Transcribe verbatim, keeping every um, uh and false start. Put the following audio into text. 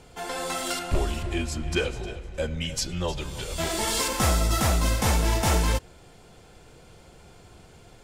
Boy is a devil and meets another devil.